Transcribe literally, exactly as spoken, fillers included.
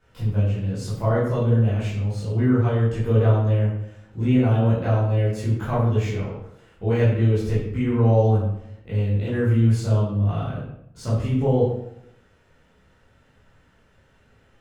convention is, Safari Club International. So we were hired to go down there. Lee and I went down there to cover the show. What we had to do was take B-roll and, and interview some uh, some people.